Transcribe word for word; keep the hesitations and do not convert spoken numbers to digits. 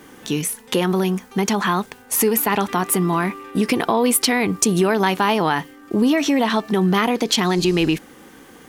use, gambling, mental health, suicidal thoughts, and more, you can always turn to Your Life Iowa. We are here to help no matter the challenge you may be